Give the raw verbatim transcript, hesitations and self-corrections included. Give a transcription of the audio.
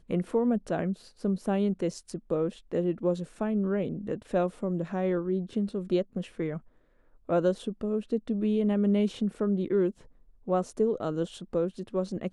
In former times, some scientists supposed that it was a fine rain that fell from the higher regions of the atmosphere. Others supposed it to be an emanation from the earth, while still others supposed it was an